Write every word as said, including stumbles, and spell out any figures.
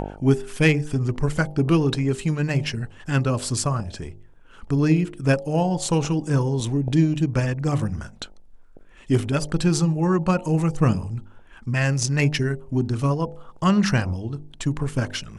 with faith in the perfectibility of human nature and of society, believed that all social ills were due to bad government. If despotism were but overthrown, man's nature would develop untrammeled to perfection.